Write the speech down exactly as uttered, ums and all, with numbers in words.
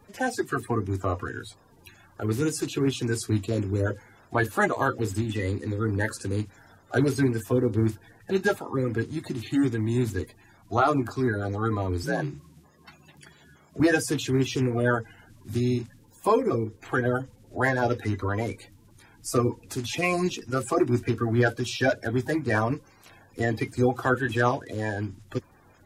Fantastic for photo booth operators. I was in a situation this weekend where my friend Art was DJing in the room next to me. I was doing the photo booth in a different room, but you could hear the music loud and clear in the room I was in. We had a situation where the photo printer ran out of paper and ink. So to change the photo booth paper, we have to shut everything down and take the old cartridge out and put